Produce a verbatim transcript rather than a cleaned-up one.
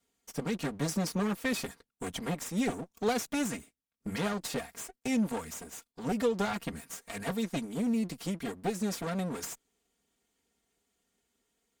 to make your business more efficient, which makes you less busy. Mail checks, invoices, legal documents, and everything you need to keep your business running with